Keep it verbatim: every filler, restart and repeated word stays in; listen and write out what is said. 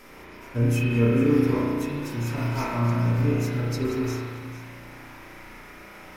本曲由 U 九 军体上大方向的列车接续。